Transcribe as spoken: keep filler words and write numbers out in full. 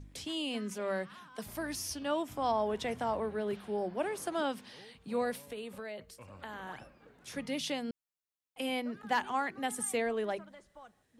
teens or the first snowfall, which I thought were really cool. What are some of your favorite uh, traditions in that aren't necessarily like